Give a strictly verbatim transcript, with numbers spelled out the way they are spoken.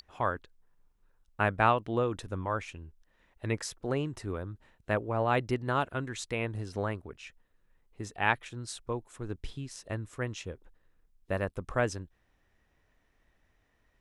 heart. I bowed low to the Martian and explained to him that while I did not understand his language, his actions spoke for the peace and friendship that at the present